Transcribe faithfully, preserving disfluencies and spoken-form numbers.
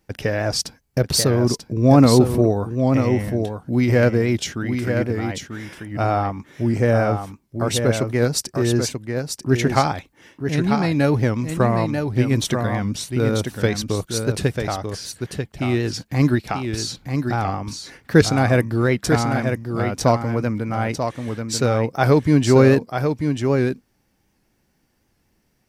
Podcast episode one oh four. one oh four. We have a treat. We have a treat for you tonight. Um, we have um, we our have special guest our is special guest Richard High. Richard and High. You may know him and from know him the Instagrams, from the, the Instagrams, Facebooks, the, the TikToks, the TikToks. He is Angry Cops. He is Angry Cops. Um, Chris and I had a great time. Chris and I had a great uh, talking time, with him tonight. Uh, talking with him tonight. So I hope you enjoy so, it. I hope you enjoy it.